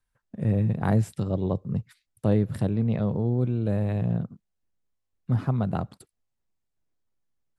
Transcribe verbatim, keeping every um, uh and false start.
آه، عايز تغلطني. طيب خليني أقول آه، محمد عبده.